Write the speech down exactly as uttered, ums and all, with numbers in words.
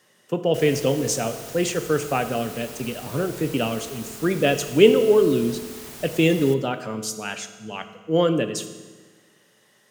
Football fans, don't miss out. Place your first five dollar bet to get one hundred fifty dollars in free bets, win or lose, at FanDuel.com slash locked on. That is